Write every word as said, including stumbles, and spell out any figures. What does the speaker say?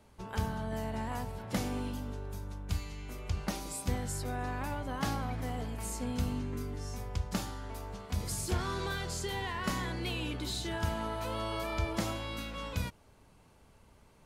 All that I've been, is this world all that it seems? There's so much that I need to show.